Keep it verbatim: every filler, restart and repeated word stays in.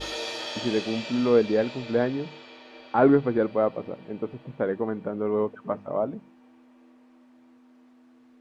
Y si te cumplo el día del cumpleaños, algo especial pueda pasar. Entonces te estaré comentando luego qué pasa, ¿vale?